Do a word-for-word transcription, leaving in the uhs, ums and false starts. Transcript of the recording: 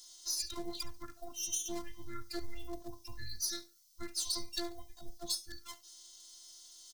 Si trova sul percorso storico del cammino portoghese verso Santiago di Compostela.